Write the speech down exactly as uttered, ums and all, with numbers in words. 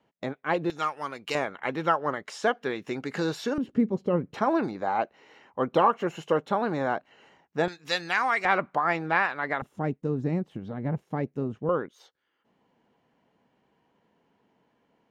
And I did not want, again, I did not want to accept anything, because as soon as people started telling me that, or doctors would start telling me that, then then now I got to bind that, and I got to fight those answers. I got to fight those words.